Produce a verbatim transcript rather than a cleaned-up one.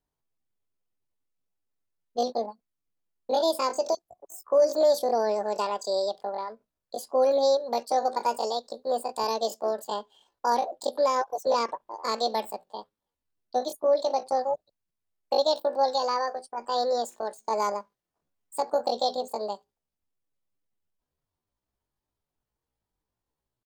बिल्कुल भाई। मेरे हिसाब से तो स्कूल्स में शुरू हो हो जाना चाहिए ये प्रोग्राम, कि स्कूल में ही बच्चों को पता चले कितने से तरह के स्पोर्ट्स हैं और कितना उसमें आप आगे बढ़ सकते हैं। क्योंकि स्कूल के बच्चों को क्रिकेट, फुटबॉल के अलावा कुछ पता ही नहीं है स्पोर्ट्स का ज़्यादा, सबको क्रिकेट ही पसंद है।